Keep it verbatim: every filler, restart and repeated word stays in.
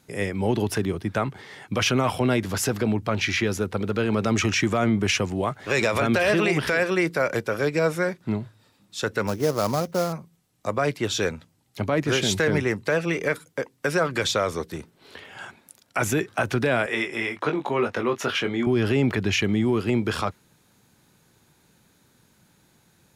מאוד רוצה להיות איתם. בשנה האחרונה התווסף גם אולפן שישי הזה, אתה מדבר עם אדם של שבעה ימים בשבוע. רגע, אבל תאר לי, תאר לי את הרגע הזה, שאתה מגיע ואמרת, הבית ישן. הבית ישן, כן. שתי מילים, תאר לי איזה הרגשה הזאתי. אז אתה יודע, קודם כל, אתה לא צריך שהם יהיו ערים, כדי שהם יהיו ערים בך.